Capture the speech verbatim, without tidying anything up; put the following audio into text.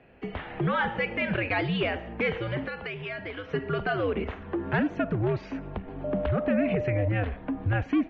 No acepten regalías, es una estrategia de los explotadores. Alza tu voz, no te dejes engañar, naciste